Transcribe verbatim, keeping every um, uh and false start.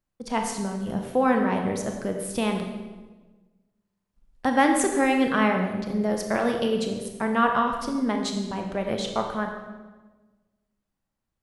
The testimony of foreign writers of good standing. Events occurring in Ireland in those early ages are not often mentioned by British or continental